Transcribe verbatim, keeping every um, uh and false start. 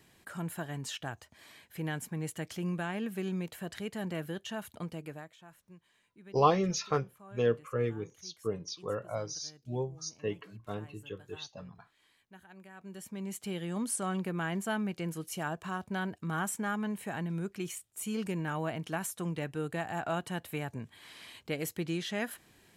Konferenz statt. Finanzminister Klingbeil will mit Vertretern der Wirtschaft und der Gewerkschaften über die Lions hunt their prey with sprints, whereas wolves take advantage of their stamina. Nach Angaben des Ministeriums sollen gemeinsam mit den Sozialpartnern Maßnahmen für eine möglichst zielgenaue Entlastung der Bürger erörtert werden. Der S P D-Chef